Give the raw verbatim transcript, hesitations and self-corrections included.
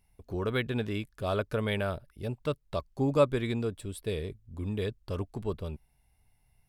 కూడబెట్టినది కాలక్రమేణా ఎంత తక్కువగా పెరిగిందో చూస్తే గుండె తరుక్కుపోతోంది.